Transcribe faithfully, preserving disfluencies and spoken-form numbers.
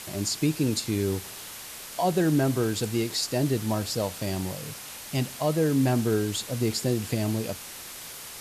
and speaking to other members of the extended Marcel family and other members of the extended family of